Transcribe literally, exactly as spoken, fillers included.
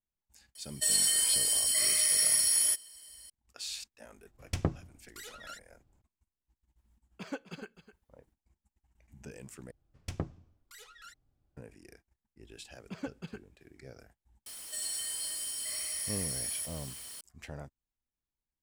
Some things are so obvious that I'm astounded by people haven't figured that out yet. Like, the information, if you, you just haven't put two and two together. Anyways, um, I'm trying not